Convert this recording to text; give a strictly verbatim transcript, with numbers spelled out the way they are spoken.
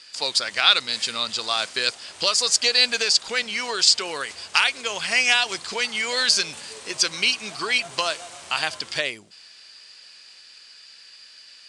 folks I gotta mention on July fifth. Plus, let's get into this Quinn Ewers story. I can go hang out with Quinn Ewers and it's a meet and greet, but I have to pay.